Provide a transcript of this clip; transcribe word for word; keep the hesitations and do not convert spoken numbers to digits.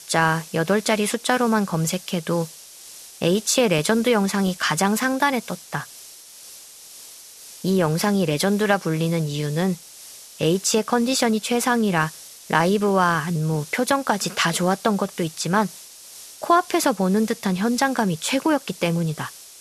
숫자 여덟 자리 숫자로만 검색해도 H의 레전드 영상이 가장 상단에 떴다. 이 영상이 레전드라 불리는 이유는 H의 컨디션이 최상이라 라이브와 안무, 표정까지 다 좋았던 것도 있지만 코앞에서 보는 듯한 현장감이 최고였기 때문이다.